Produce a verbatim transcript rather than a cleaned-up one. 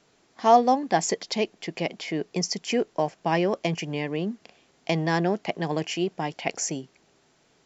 how long does it take to get to Institute of BioEngineering and Nanotechnology by taxi